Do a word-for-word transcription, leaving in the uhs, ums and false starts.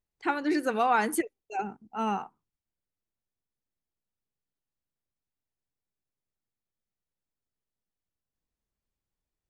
他们都是怎么玩起来的？啊，